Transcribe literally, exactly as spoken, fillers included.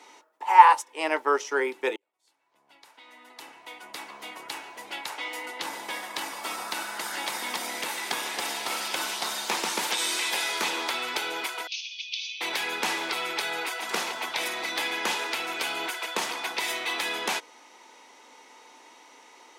past anniversary videos.